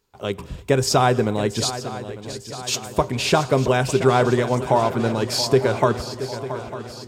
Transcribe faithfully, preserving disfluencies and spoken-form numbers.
like get aside them and like just, them, like, just, just fucking shotgun blast the driver to get one car off and then like stick a hard